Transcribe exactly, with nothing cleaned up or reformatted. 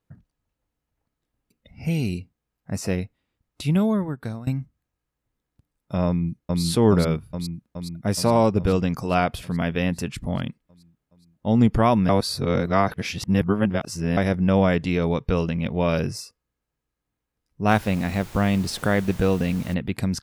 Hey, I say, do you know where we're going? Um, um sort of. Um, um, I saw the building collapse from my vantage point. Only problem is I have no idea what building it was. Laughing, I have Brian describe the building, and it becomes